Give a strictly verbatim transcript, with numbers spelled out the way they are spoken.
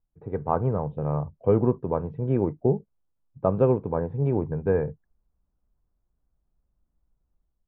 되게 많이 나오잖아. 걸그룹도 많이 생기고 있고, 남자 그룹도 많이 생기고 있는데,